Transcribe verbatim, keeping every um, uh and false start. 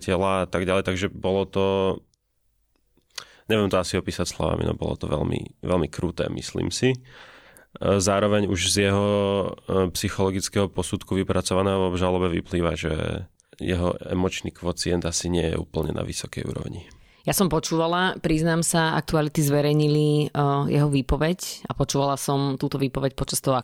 tela a tak ďalej, takže bolo to, neviem to asi opísať slovami, no bolo to veľmi, veľmi kruté, myslím si. Zároveň už z jeho psychologického posudku vypracovaného v obžalobe vyplýva, že jeho emočný kvocient asi nie je úplne na vysokej úrovni. Ja som počúvala, priznám sa, Aktuality zverejnili uh, jeho výpoveď a počúvala som túto výpoveď počas toho